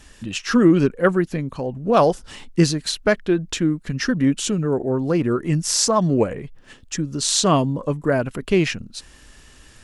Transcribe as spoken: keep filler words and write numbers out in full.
It is true that everything called wealth is expected to contribute sooner or later in some way to the sum of gratifications.